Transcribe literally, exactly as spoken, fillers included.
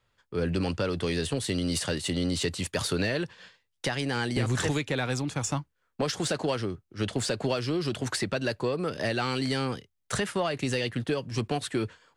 Euh, elle demande pas l'autorisation, c'est une, c'est une initiative personnelle. Karine a un lien. Et vous très... trouvez qu'elle a raison de faire ça ? Moi, je trouve ça courageux. Je trouve ça courageux. Je trouve que c'est pas de la com. Elle a un lien très fort avec les agriculteurs. Je pense que